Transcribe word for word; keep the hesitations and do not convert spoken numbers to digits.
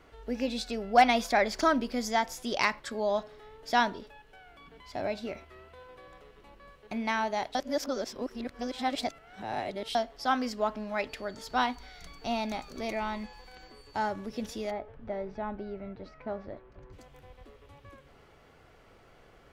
we could just do when I start as clone because that's the actual zombie. So right here. And now that uh, zombie's walking right toward the spy, and later on, um, we can see that the zombie even just kills it.